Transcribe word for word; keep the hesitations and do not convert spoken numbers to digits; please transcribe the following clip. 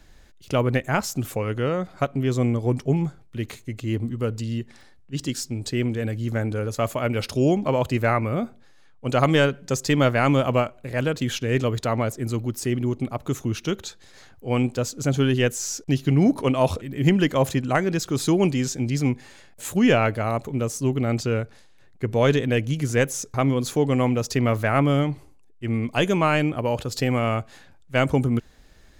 Ich glaube, in der ersten Folge hatten wir so einen Rundumblick gegeben über die wichtigsten Themen der Energiewende. Das war vor allem der Strom, aber auch die Wärme. Und da haben wir das Thema Wärme aber relativ schnell, glaube ich, damals in so gut zehn Minuten abgefrühstückt. Und das ist natürlich jetzt nicht genug. Und auch im Hinblick auf die lange Diskussion, die es in diesem Frühjahr gab, um das sogenannte Gebäudeenergiegesetz, haben wir uns vorgenommen, das Thema Wärme im Allgemeinen, aber auch das Thema Wärmepumpe mit